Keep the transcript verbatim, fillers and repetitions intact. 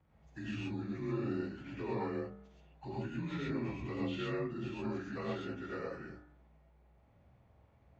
y su virtud de escritor constituye consustancial de su eficacia literaria.